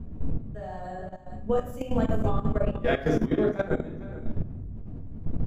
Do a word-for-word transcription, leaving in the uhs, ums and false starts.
the what seemed like a long break. Yeah, because we were kind of, kind of